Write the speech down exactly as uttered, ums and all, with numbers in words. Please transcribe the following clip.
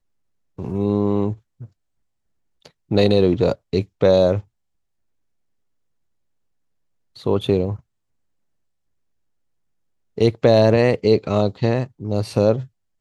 हम्म, नहीं नहीं, रुक जा। एक पैर। सोच ही रहा हूँ। एक पैर है, एक आंख है, न सर,